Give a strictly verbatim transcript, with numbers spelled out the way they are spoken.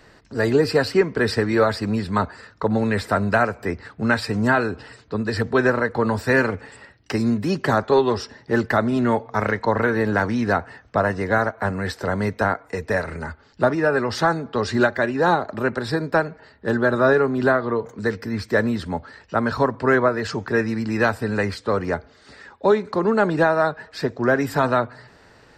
La Iglesia siempre se vio a sí misma como un estandarte, una señal donde se puede reconocer que indica a todos el camino a recorrer en la vida para llegar a nuestra meta eterna. La vida de los santos y la caridad representan el verdadero milagro del cristianismo, la mejor prueba de su credibilidad en la historia. Hoy, con una mirada secularizada,